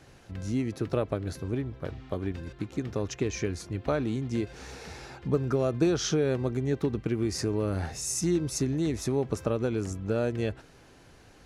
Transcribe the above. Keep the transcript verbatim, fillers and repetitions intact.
девять утра по местному времени, по, по времени Пекина. Толчки ощущались в Непале, Индии, Бангладеше. Магнитуда превысила семь. Сильнее всего пострадали здания